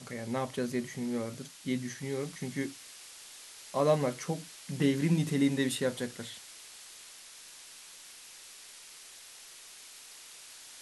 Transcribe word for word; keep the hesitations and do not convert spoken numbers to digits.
Yani ne yapacağız diye düşünüyorlardır diye düşünüyorum. Çünkü adamlar çok devrim niteliğinde bir şey yapacaklar.